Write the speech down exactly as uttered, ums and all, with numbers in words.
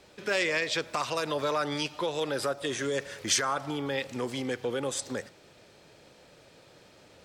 Důležité je, že tahle novela nikoho nezatěžuje žádnými novými povinnostmi.